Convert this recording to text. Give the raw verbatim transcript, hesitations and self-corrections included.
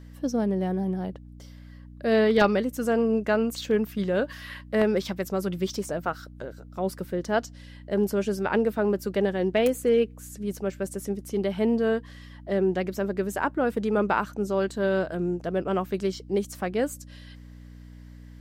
für so eine Lerneinheit? Äh, ja, um ehrlich zu sein, ganz schön viele. Ähm, ich habe jetzt mal so die wichtigsten einfach äh, rausgefiltert. Ähm, zum Beispiel sind wir angefangen mit so generellen Basics, wie zum Beispiel das Desinfizieren der Hände. Ähm, da gibt es einfach gewisse Abläufe, die man beachten sollte, ähm, damit man auch wirklich nichts vergisst.